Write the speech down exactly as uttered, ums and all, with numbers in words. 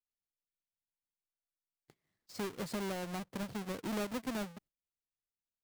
Sí, eso es lo más trágico. Y lo otro que nos